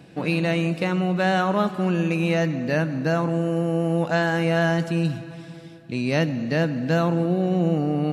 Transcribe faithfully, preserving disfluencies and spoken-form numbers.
إليك مبارك ليدبروا آياته ليدبروا